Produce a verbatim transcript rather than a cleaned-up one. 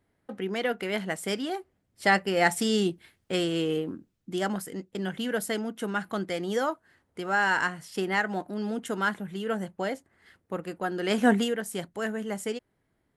primero que veas la serie, ya que así, eh, digamos, en, en los libros hay mucho más contenido, te va a llenar mo- un mucho más los libros después, porque cuando lees los libros y después ves la serie,